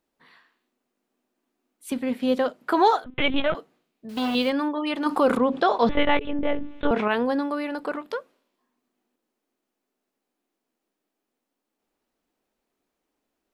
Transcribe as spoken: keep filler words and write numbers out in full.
Si prefiero, ¿cómo? Prefiero vivir en un gobierno corrupto o ser alguien de alto rango en un gobierno corrupto.